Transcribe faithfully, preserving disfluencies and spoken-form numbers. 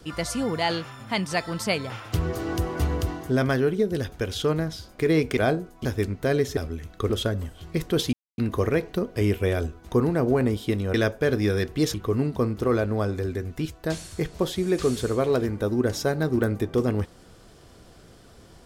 rehabilitació oral ens aconsella. La mayoría de las personas cree que oral, las dentales se hable con los años. Esto es incorrecto e irreal. Con una buena higiene oral, la pérdida de piezas y con un control anual del dentista, es posible conservar la dentadura sana durante toda nuestra vida.